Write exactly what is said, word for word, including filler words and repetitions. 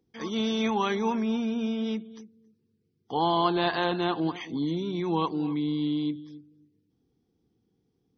يحيي ويميت قال أنا أحيي وأميت